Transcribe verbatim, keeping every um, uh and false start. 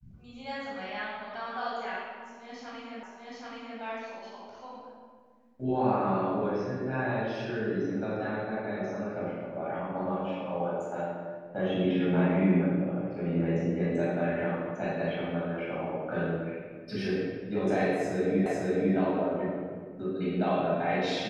你今天怎么样？我刚到家，我昨天上了一天，昨天上了一天班，头好痛啊。哇，我现在是已经到家大概有三个小时了吧，然后刚刚吃完晚餐，但是一直蛮郁闷的，就因为今天在班上，在在上班的时候跟，就是又再次遇次遇到了这个领导的白痴。